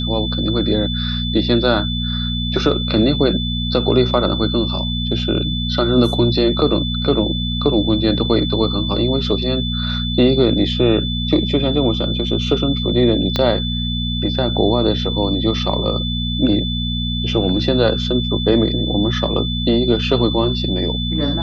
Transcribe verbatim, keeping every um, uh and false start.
的话，我肯定会别人比现在就是肯定会在国内发展的会更好，就是上升的空间，各种各种各种空间都会都会很好。因为首先第一个你是就就像这么想，就是设身处地的你在你在国外的时候，你就少了你就是我们现在身处北美，我们少了第一个社会关系没有。人